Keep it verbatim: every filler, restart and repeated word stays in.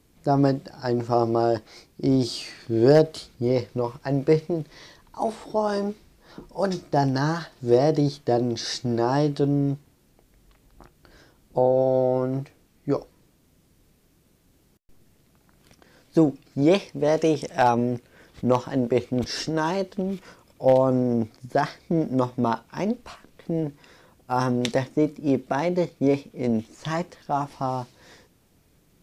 damit einfach mal. Ich werde hier noch ein bisschen aufräumen und danach werde ich dann schneiden und ja. So, jetzt werde ich ähm, noch ein bisschen schneiden und Sachen nochmal einpacken. Ähm, das seht ihr beide hier in Zeitraffer.